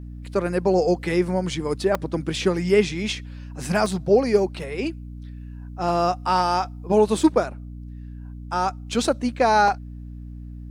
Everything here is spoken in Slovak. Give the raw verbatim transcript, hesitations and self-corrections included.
ktoré nebolo OK v mojom živote a potom prišiel Ježiš a zrazu boli OK uh, a bolo to super. A čo sa týka